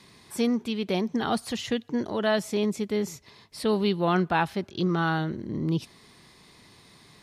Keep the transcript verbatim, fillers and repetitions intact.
sind, Dividenden auszuschütten, oder sehen Sie das so wie Warren Buffett immer nicht?